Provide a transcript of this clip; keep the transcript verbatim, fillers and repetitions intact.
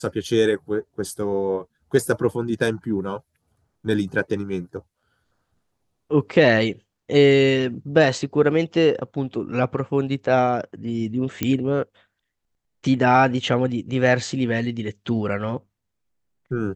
possa piacere que questo, questa profondità in più, no? Nell'intrattenimento. Ok, eh, beh, sicuramente appunto la profondità di, di un film ti dà, diciamo, di diversi livelli di lettura, no? Mm.